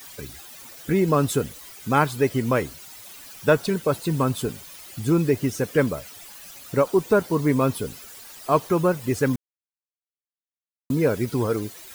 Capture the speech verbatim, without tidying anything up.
pre monsoon मार्चदेखि मई, दक्षिण पश्चिम monsoon जुनदेखि September र उत्तर पूर्वी monsoon October December ऋतुहरू